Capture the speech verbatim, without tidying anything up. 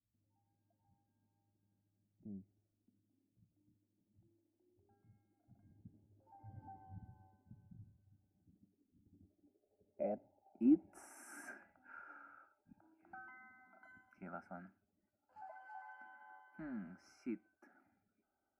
إمم. At its okay, last one. Hmm, shit.